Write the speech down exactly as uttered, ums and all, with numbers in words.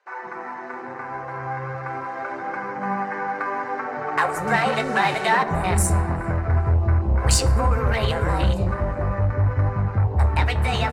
I was blinded by the darkness, wishing for a ray of light. And every day I